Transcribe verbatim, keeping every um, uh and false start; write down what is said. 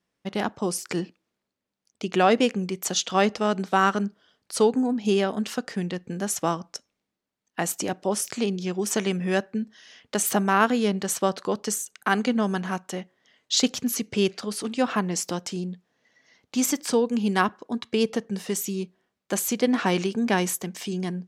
der Apostel. Die Gläubigen, die zerstreut worden waren, zogen umher und verkündeten das Wort. Als die Apostel in Jerusalem hörten, dass Samarien das Wort Gottes angenommen hatte, schickten sie Petrus und Johannes dorthin. Diese zogen hinab und beteten für sie, dass sie den Heiligen Geist empfingen.